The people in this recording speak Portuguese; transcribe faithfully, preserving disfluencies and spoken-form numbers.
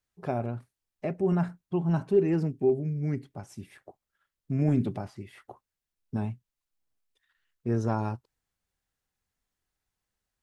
Cara, é por, na- por natureza um povo muito pacífico. Muito pacífico, né? Exato.